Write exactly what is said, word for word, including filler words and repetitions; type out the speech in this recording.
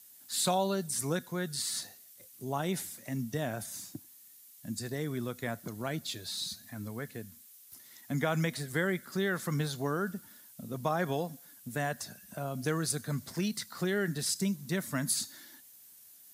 solids, liquids, life and death. And today we look at the righteous and the wicked. And God makes it very clear from his word, the Bible, that uh, there is a complete, clear, and distinct difference